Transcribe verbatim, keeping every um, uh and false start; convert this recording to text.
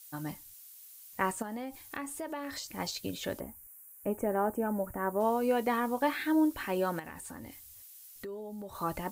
نامه. رسانه از سه بخش تشکیل شده. اطلاعات یا محتوا یا در واقع همون پیام رسانه. دو مخاطب